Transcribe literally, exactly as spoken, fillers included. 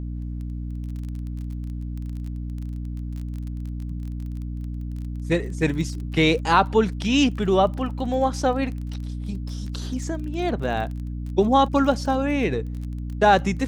Ser- servicio. Que Apple qué, pero Apple, ¿cómo va a saber qué, qué- qué- qué es esa mierda? ¿Cómo Apple va a saber? O sea, a ti te